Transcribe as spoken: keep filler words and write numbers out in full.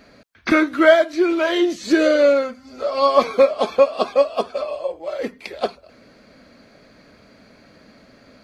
Congratulations! Oh, oh, oh, oh my God.